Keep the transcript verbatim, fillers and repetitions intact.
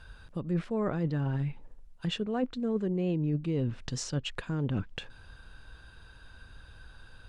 But before I die, I should like to know the name you give to such conduct.